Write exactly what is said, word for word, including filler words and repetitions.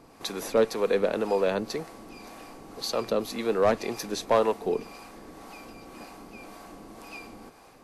to the throat of whatever animal they're hunting, or sometimes even right into the spinal cord.